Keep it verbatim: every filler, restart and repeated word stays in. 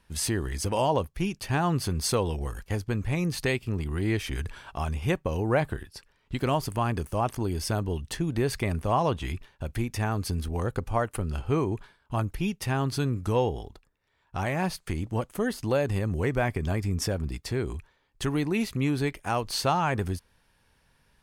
The series of all of Pete Townshend's solo work has been painstakingly reissued on Hippo Records. You can also find a thoughtfully assembled two-disc anthology of Pete Townshend's work apart from The Who on Pete Townshend Gold. I asked Pete what first led him way back in nineteen seventy-two to release music outside of his